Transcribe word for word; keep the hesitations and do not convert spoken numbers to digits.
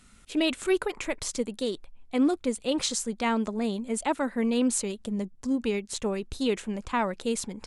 She made frequent trips to the gate and looked as anxiously down the lane as ever her namesake in the Bluebeard story peered from the tower casement.